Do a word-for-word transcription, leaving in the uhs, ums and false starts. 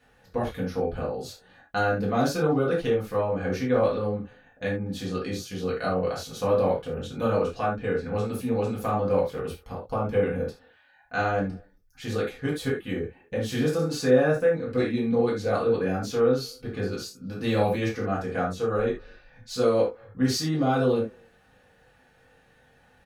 birth control pills, and he managed to know where they came from, how she got them. And she's like, she's like, oh, I saw a doctor. And said, no, no, it was Planned Parenthood. It wasn't the, you know, it wasn't the family doctor. It was Planned Parenthood. And she's like, who took you? And she just doesn't say anything, but you know exactly what the answer is because it's the, the obvious dramatic answer, right? So we see Madeline